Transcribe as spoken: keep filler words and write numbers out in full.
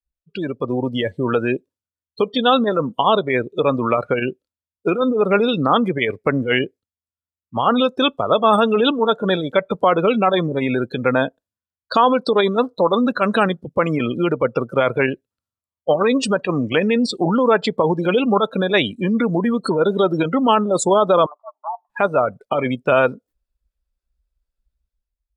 இருப்பது உறுதியாகியுள்ளது. தொற்றினால் மேலும் ஆறு பேர் இறந்துள்ளார்கள். இறந்தவர்களில் நான்கு பேர் பெண்கள். மாநிலத்தில் பல பாகங்களில் முடக்கநிலை கட்டுப்பாடுகள் நடைமுறையில் இருக்கின்றன. காவல்துறையினர் தொடர்ந்து கண்காணிப்பு பணியில் ஈடுபட்டிருக்கிறார்கள். ஆரஞ்ச் மற்றும் கிளென்னின்ஸ் உள்ளூராட்சி பகுதிகளில் முடக்கநிலை இன்று முடிவுக்கு வருகிறது என்று மாநில சுகாதார ஹசார்ட் அறிவித்தார்.